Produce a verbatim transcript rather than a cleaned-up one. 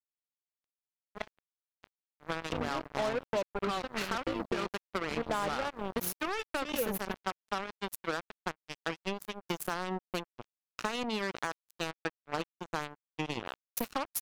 really well. Well, how do you build a career with love? The story focuses on how colleges throughout the country are using design thinking, pioneered at Stanford's Light Design Studio, to help